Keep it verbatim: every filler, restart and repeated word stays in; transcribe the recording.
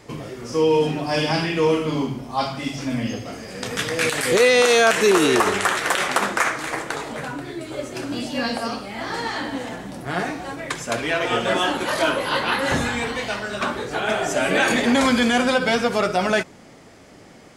So I hand it over to Aarthi Chinnamayappan. Hey Aarthi! சரியான இன்னும் கொஞ்சம் நேரத்துல பேச போற தமிழை